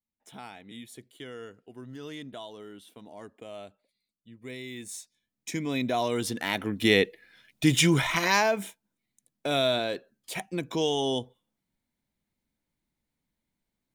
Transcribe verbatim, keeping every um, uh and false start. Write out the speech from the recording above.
time. You secure over a million dollars from ARPA. You raise two million dollars in aggregate. Did you have a technical